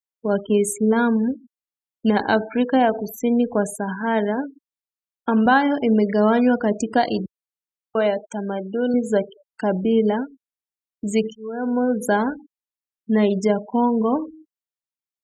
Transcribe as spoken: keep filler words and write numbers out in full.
wa Kiislamu na Afrika ya Kusini kwa Sahara, ambayo imegawanywa katika idara ya tamaduni za kabila zikiwemo za Niger Congo,